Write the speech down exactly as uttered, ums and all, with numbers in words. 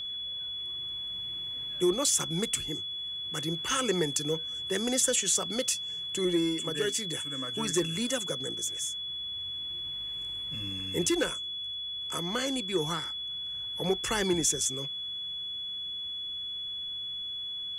They will not submit to him. But in parliament, you know, the minister should submit to the to majority the, leader, the majority, who is the leader of government business. Mm. And Tina, a mine be oha, or more prime ministers, no.